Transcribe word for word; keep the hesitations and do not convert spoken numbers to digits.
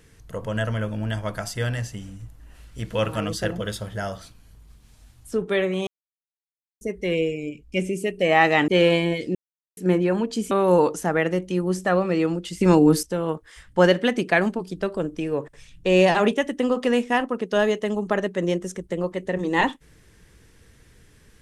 proponérmelo como unas vacaciones y, y poder Ay, conocer por esos lados. súper bien se te, que sí se te hagan. Te- me dio muchísimo saber de ti, Gustavo, me dio muchísimo gusto poder platicar un poquito contigo. Eh, ahorita te tengo que dejar porque todavía tengo un par de pendientes que tengo que terminar,